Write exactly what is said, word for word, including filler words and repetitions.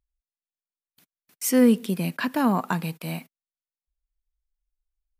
吸う息で肩を上げて、